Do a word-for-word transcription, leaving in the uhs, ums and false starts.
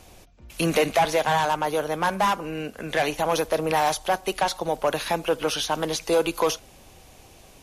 intentar llegar a la mayor demanda. Realizamos determinadas prácticas, como por ejemplo los exámenes teóricos